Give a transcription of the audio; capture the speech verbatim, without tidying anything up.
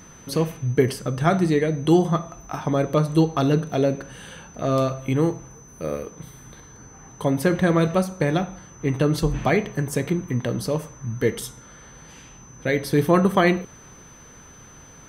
Of bits. अब ध्यान दीजिएगा, दो हमारे पास दो अलग अलग यू नो कॉन्सेप्ट है हमारे पास, पहला in terms of byte and second in terms of bits, right? So if you want to find